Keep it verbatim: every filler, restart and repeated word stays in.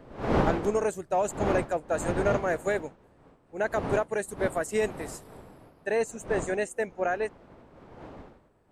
algunos resultados como la incautación de un arma de fuego, una captura por estupefacientes, tres suspensiones temporales